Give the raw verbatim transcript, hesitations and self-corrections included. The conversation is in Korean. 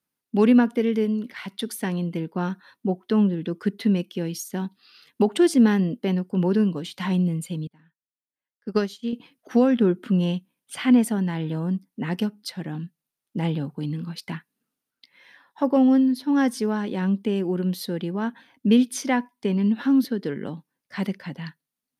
모리막대를 든 가축 상인들과 목동들도 그 틈에 끼어 있어 목초지만 빼놓고 모든 것이 다 있는 셈이다. 그것이 구월 돌풍에 산에서 날려온 낙엽처럼 날려오고 있는 것이다. 허공은 송아지와 양떼의 울음소리와 밀치락대는 황소들로 가득하다.